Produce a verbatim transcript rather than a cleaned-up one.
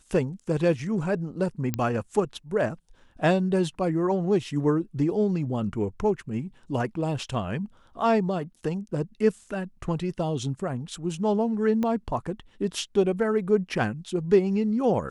think that as you hadn't left me by a foot's breadth, and as by your own wish you were the only one to approach me, like last time, I might think that if that twenty thousand francs was no longer in my pocket, it stood a very good chance of being in yours.